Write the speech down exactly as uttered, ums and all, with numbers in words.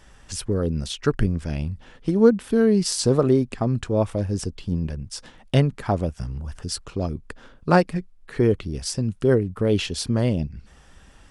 As were in the stripping vein, he would very civilly come to offer his attendance, and cover them with his cloak, like a courteous and very gracious man.